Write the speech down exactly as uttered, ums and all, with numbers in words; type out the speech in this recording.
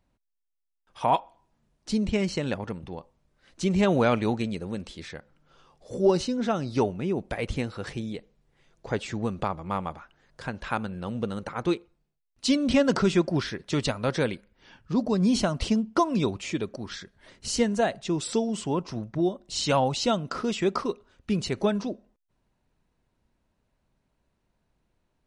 好，今天先聊这么多。今天我要留给你的问题是：火星上有没有白天和黑夜？快去问爸爸妈妈吧，看他们能不能答对。今天的科学故事就讲到这里。如果你想听更有趣的故事，现在就搜索主播小象科学课，并且关注。